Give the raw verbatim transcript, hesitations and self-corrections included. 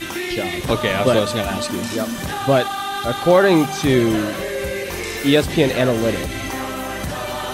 job. Okay, that's but, what I was going to ask you. Yep. But according to E S P N Analytics,